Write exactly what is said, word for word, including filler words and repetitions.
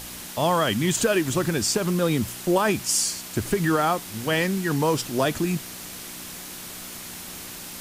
All right, new study was looking at seven million flights to figure out when you're most likely